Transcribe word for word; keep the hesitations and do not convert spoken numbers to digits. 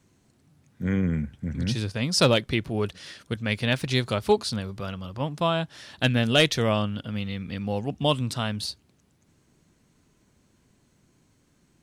Mm, mm-hmm. which is a thing. So like people would, would make an effigy of Guy Fawkes and they would burn him on a bonfire. And then later on, I mean, in, in more modern times,